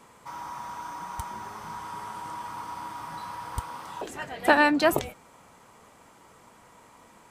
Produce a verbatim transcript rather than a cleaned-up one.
So I'm just